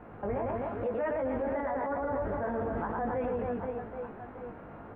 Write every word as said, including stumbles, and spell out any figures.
Espero que disfruten las fotos, que son bastante difíciles.